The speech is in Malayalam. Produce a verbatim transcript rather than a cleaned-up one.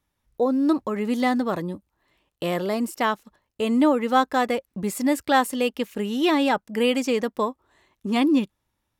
ഒന്നും ഒഴിവില്ലാന്നു പറഞ്ഞു. എയർലൈൻ സ്റ്റാഫ് എന്നെ ഒഴിവാക്കാതെ ബിസിനസ് ക്ലാസിലേക്ക് ഫ്രീയായി അപ്ഗ്രേഡ് ചെയ്തപ്പോ ഞാൻ ഞെട്ടി.